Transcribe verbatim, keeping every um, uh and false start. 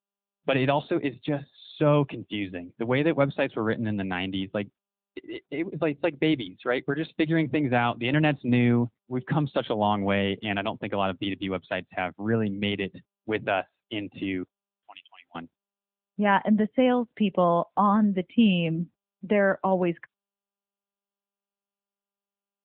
but it also is just so confusing. The way that websites were written in the nineties, like it, it was like, it's like babies, right? We're just figuring things out. The internet's new. We've come such a long way, and I don't think a lot of B two B websites have really made it with us into twenty twenty-one. Yeah, and the salespeople on the team, they're always